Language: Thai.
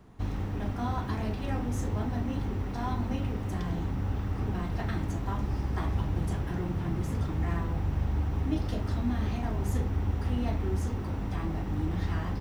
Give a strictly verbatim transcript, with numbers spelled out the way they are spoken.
แล้วก็อะไรที่เรารู้สึกว่ามันไม่ถูกต้องไม่ถูกใจคุณบาสก็อาจจะต้องตัดออกไปจากอารมณ์ความรู้สึกของเราไม่เก็บเข้ามาให้เรารู้สึกเครียดรู้สึกกดดันแบบนี้นะคะ